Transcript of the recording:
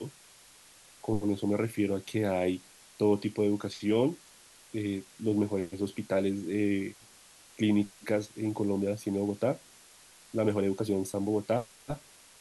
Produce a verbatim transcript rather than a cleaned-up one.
Con eso me refiero a que hay todo tipo de educación, eh, los mejores hospitales, eh, clínicas en Colombia, las tiene Bogotá, la mejor educación está en Bogotá,